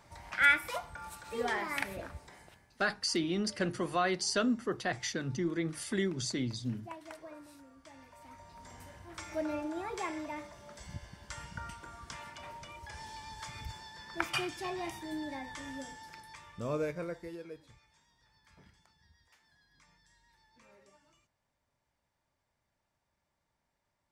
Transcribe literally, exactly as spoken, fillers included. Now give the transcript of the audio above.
Vaccines can provide some protection during flu season. Con el mío ya mira. Escúchale así, mira el tuyo. No, déjala que ella le eche.